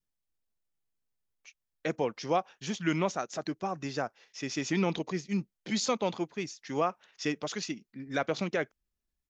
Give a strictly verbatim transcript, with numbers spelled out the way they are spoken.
Apple, tu vois, juste le nom, ça, ça te parle déjà. C'est c'est- c'est une entreprise, une puissante entreprise, tu vois. C'est parce que c'est la personne qui a